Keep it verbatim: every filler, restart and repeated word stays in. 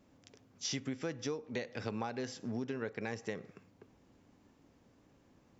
She preferred jokes that her mothers wouldn't recognise them.